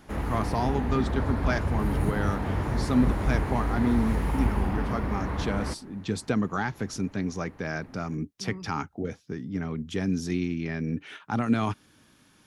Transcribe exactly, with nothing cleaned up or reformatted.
across all of those different platforms where some of the platform, I mean, you know, you're talking about just just demographics and things like that. Um, TikTok with, the, you know, Gen Z, and I don't know